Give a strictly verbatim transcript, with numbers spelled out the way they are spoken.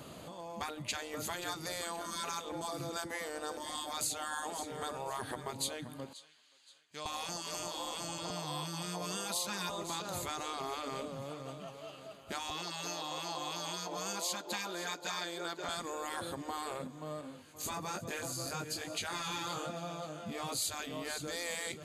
بل كيف يذيع على المذنبين ما وسعهم من رحمتك يا واسع المغفرة يا واسع اليدين بالرحمة فبعزتك يا سيدي